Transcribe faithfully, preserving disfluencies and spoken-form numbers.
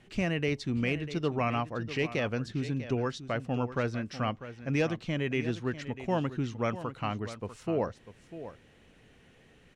Candidates who made it to the runoff are Jake Evans, who's endorsed by former President Trump, and the other candidate is Rich McCormick, who's run for Congress before.